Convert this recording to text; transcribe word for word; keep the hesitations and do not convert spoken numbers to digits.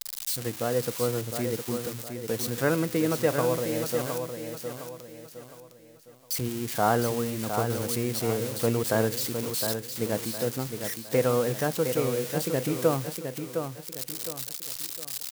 rituales o cosas así de culto. Pues realmente yo no estoy a favor de eso. Sí, Halloween o cosas así, sí, suele usar de gatitos, ¿no? Pero el caso es que ese gatito, ese gatito,